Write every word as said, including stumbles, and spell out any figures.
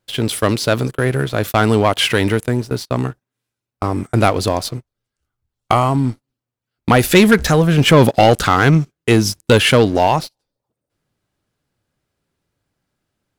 questions from seventh graders. I finally watched Stranger Things this summer, um, and that was awesome. Um, my favorite television show of all time is the show Lost.